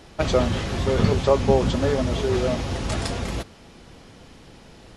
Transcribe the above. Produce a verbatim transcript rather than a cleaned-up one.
Cioè, ho usato boh, ce n'è una, sì,